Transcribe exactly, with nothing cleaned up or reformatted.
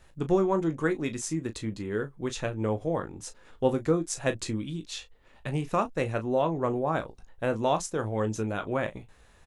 The boy wondered greatly to see the two deer, which had no horns, while the goats had two each, and he thought they had long run wild, and had lost their horns in that way.